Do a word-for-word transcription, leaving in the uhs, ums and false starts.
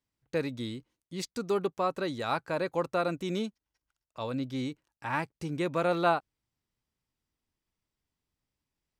ಆಕ್ಟರಿಗಿ ಇಷ್ಟ್ ದೊಡ್ಡ್ ಪಾತ್ರ ಯಾಕರೇ ಕೊಡ್ತಾರಂತೀನಿ. ಅವನಿಗಿ ಆಕ್ಟಿಂಗೇ ಬರಲ್ಲಾ.